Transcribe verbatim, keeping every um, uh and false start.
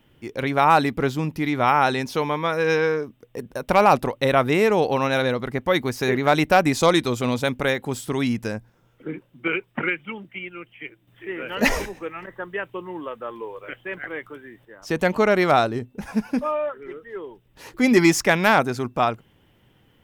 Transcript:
rivali, presunti rivali, insomma, ma eh, tra l'altro era vero o non era vero? Perché poi queste rivalità di solito sono sempre costruite. Pre- presunti innocenti. Sì, non è, comunque non è cambiato nulla da allora, è sempre così siamo. Siete ancora rivali? Oh, di più. Quindi vi scannate sul palco?